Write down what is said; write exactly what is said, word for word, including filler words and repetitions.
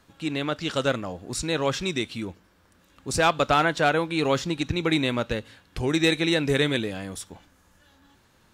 की नेमत की कदर ना हो, उसने रोशनी देखी हो, उसे आप बताना चाह रहे हो कि ये रोशनी कितनी बड़ी नेमत है, थोड़ी देर के लिए अंधेरे में ले आए उसको।